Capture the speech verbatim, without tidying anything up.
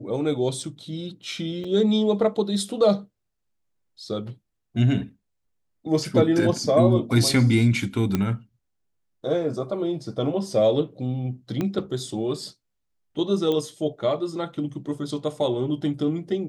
é um negócio que te anima para poder estudar, sabe? Uhum. Você tá Tipo, ali numa te- sala o- com esse mais. ambiente todo, né? É, exatamente. Você tá numa sala com trinta pessoas, todas elas focadas naquilo que o professor tá falando, tentando enten-